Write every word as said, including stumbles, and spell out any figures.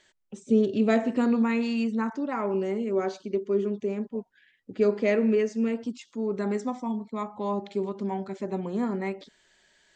sim, e vai ficando mais natural, né? Eu acho que depois de um tempo, o que eu quero mesmo é que, tipo, da mesma forma que eu acordo, que eu vou tomar um café da manhã, né?